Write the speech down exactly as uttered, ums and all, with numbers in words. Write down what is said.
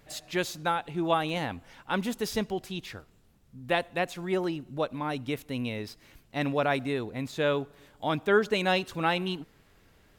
It's just not who I am. I'm just a simple teacher. That that's really what my gifting is and what I do. And so on Thursday nights when I meet